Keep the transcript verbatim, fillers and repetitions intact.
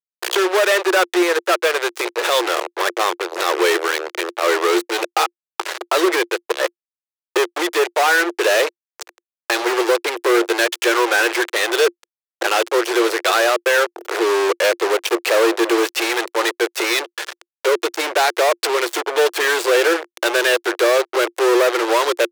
After what ended up being the top end of the team, hell no. My confidence not wavering in Howie Roseman. I, I look at it this way. If we did fire him today, and we were looking for the next general manager candidate, and I told you there was a guy out there who, after what Chip Kelly did to his team in twenty fifteen, built the team back up to win a Super Bowl two years later, and then after Doug went for eleven and one with that